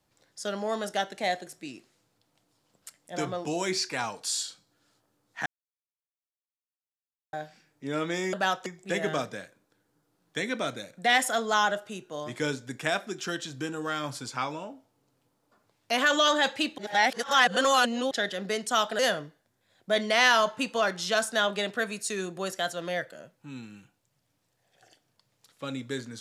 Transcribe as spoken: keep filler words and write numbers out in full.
So the Mormons got the Catholics beat. And the a, Boy Scouts. Uh, you know what I mean? About the, Think yeah. about that. Think about that. That's a lot of people. Because the Catholic Church has been around since how long? And how long have people been on New Church and been talking to them? But now people are just now getting privy to Boy Scouts of America. Hmm. Funny business.